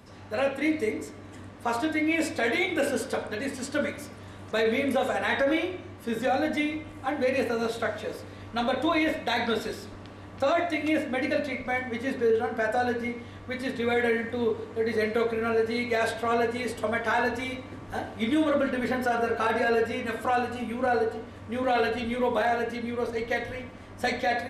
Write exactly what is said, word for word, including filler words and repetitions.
There are three things. First thing is studying the system, that is systemics, by means of anatomy, physiology and various other structures. Number two is diagnosis. Third thing is medical treatment, which is based on pathology, which is divided into, that is endocrinology, gastrology, stomatology, uh, innumerable divisions are there, cardiology, nephrology, urology, neurology, neurobiology, neuropsychiatry, psychiatry.